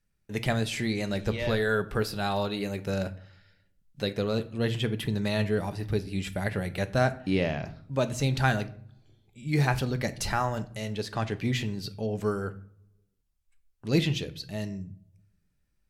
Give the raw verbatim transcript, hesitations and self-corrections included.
the chemistry and like the yeah. player personality and like the like the relationship between the manager obviously plays a huge factor. I get that. Yeah. But at the same time, like you have to look at talent and just contributions over relationships. And